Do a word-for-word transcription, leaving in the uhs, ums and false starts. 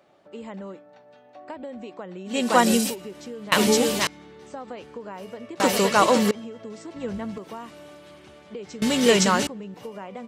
Y Hà Nội, các đơn vị quản lý liên quan nhưng vụ việc chưa ngã ngũ. Do vậy, cô gái vẫn tiếp tục tố cáo ông Nguyễn Hữu Tú suốt nhiều năm vừa qua. Để chứng minh lời nói của mình, cô gái đăng